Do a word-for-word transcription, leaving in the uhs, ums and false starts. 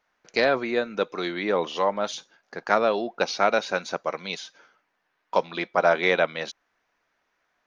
Per què havien de prohibir als homes que cada u caçara sense permís, com li pareguera més?